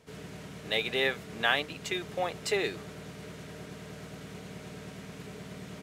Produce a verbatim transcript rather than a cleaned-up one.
negative ninety-two point two.